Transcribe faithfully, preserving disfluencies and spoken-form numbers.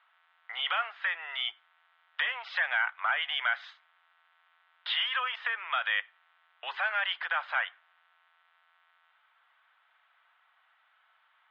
にばん線に電車が参ります。黄色い線までお下がりください。